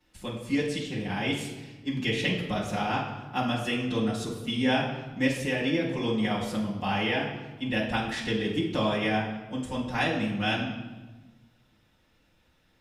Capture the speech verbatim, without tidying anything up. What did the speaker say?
von vierzig reais im Geschenkbazar Armazém Dona Sofia, Mercearia Colonial Samambaia, in der Tankstelle Vitória und von Teilnehmern